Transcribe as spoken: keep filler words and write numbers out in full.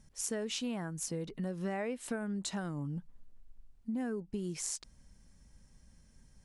So she answered in a very firm tone, "No, beast."